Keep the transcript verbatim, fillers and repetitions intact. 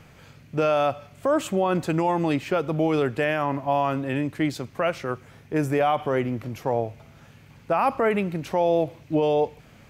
The first one to normally shut the boiler down on an increase of pressure is the operating control. The operating control will